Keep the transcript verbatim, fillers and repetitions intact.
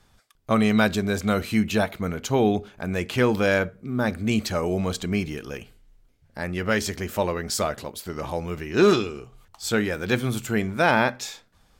Only imagine there's no Hugh Jackman at all, and they kill their Magneto almost immediately. And you're basically following Cyclops through the whole movie. Ugh! So yeah, the difference between that